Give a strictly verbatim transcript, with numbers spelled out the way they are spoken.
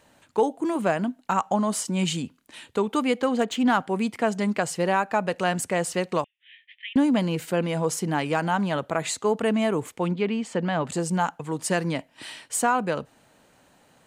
Kouknu ven a ono sněží. Touto větou začíná povídka Zdeňka Svěráka Betlémské světlo. Stejnojmenný film jeho syna Jana měl pražskou premiéru v pondělí sedmého března v Lucerně. Sál byl